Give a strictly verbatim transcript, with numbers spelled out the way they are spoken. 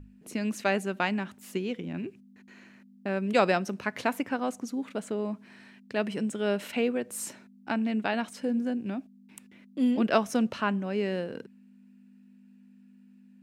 beziehungsweise Weihnachtsserien. Ähm, ja, wir haben so ein paar Klassiker rausgesucht, was so, glaube ich, unsere Favorites an den Weihnachtsfilmen sind, ne? Mhm. Und auch so ein paar neue